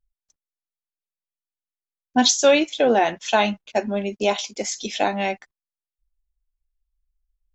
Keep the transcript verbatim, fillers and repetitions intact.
Mae'r swydd rhywle yn Ffrainc er mwyn i ddeall i dysgu Ffrangeg.